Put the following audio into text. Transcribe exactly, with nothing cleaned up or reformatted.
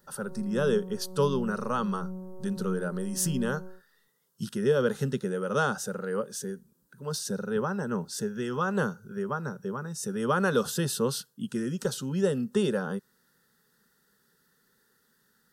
La fertilidad es toda una rama dentro de la medicina y que debe haber gente que de verdad se, reba, se ¿cómo es? Se rebana, no, se devana, devana, devana, se devana los sesos y que dedica su vida entera.